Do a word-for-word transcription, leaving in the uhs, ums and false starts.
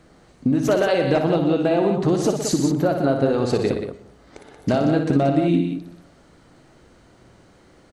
نصلاي داخل الله يوم توسق سجمتات ناتوسديا نابنت مالي